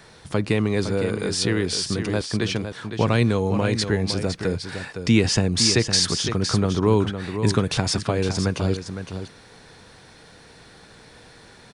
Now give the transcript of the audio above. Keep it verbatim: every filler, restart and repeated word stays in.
Fight gaming is a, a serious mental health condition. What I know, my experience is that the D S M six, which is going to come down the road, is going to classify it as a mental health